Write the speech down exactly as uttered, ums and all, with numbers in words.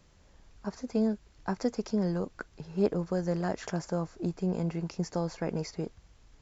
after taking after taking A look Head over the large cluster of eating and drinking stalls right next to IT